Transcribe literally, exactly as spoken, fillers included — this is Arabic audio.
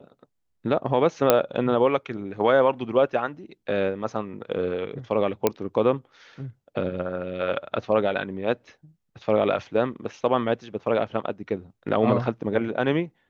لا هو بس ان انا بقول لك الهوايه برضو دلوقتي عندي، آه مثلا آه م- اتفرج على كرة القدم، م- آه اتفرج على انميات، اتفرج على افلام. بس طبعا ما عدتش بتفرج على افلام قد كده. لو ما اه. دخلت مجال الانمي